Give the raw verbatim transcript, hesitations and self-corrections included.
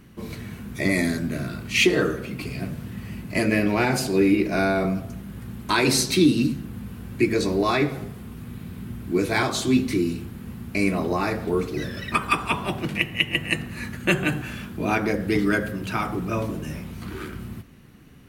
and uh, share if you can. And then lastly, um, iced tea, because a life without sweet tea ain't a life worth living. Oh, man. Well, I got a big rep from Taco Bell today.